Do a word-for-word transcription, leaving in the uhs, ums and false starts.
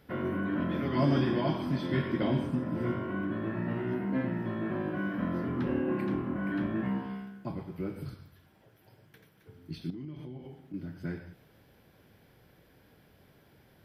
Ich bin noch gar nicht wach, sie spielt die ganze Zeit so. Aber dann plötzlich ist der Nuno gekommen und hat gesagt,